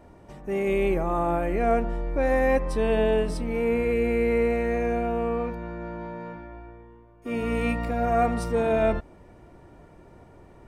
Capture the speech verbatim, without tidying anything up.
the iron fetters yield. He comes the